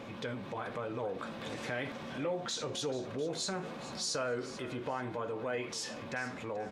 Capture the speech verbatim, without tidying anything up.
You don't buy it by log, okay? Logs absorb water, so if you're buying by the weight, damp log